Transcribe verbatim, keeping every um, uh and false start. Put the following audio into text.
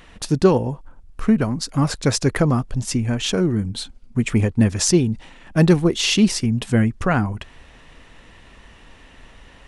To the door, Prudence asked us to come up and see her showrooms, which we had never seen, and of which she seemed very proud.